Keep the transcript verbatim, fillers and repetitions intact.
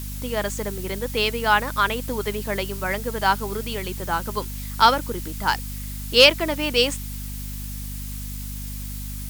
மத்திய அரசிடம் இருந்து தேவையான அனைத்து உதவிகளையும் வழங்குவதாக உறுதியளித்ததாகவும் அவர் குறிப்பிட்டார். ஏற்கனவே தேசிய